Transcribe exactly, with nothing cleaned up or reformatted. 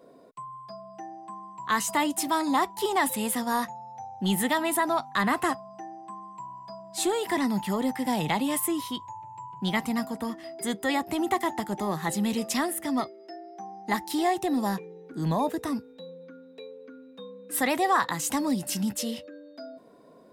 明日一番ラッキーな星座は水亀座のあなた。周囲からの協力が得られやすい日。苦手なこと、ずっとやってみたかったことを始めるチャンスかも。ラッキーアイテムは羽毛布団。それでは明日も一日